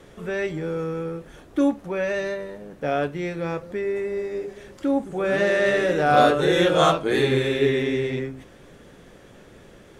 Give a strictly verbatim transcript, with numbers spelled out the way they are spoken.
Tú puedas déraper, tú puedas déraper.